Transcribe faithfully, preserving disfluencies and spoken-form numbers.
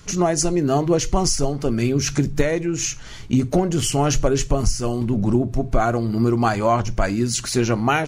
continuar examinando a expansão também, os critérios e condições para a expansão do grupo para um número maior de países, que seja mais